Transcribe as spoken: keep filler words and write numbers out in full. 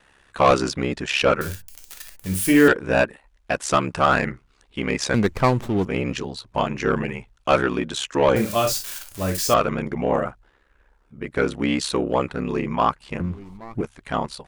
causes me to shudder, in fear that at some time he may send a council of angels upon Germany, utterly destroying us like Sodom and Gomorrah, because we so wantonly mock him with the council.